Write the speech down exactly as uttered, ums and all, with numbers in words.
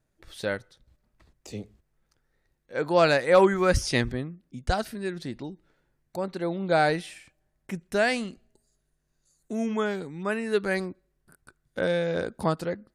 certo? Sim. Agora é o U S Champion e está a defender o título contra um gajo que tem uma Money in the Bank uh, contract